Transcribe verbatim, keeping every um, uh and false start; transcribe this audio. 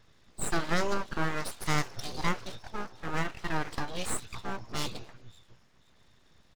Supongo que un estratigráfico igual que el ortográfico medio.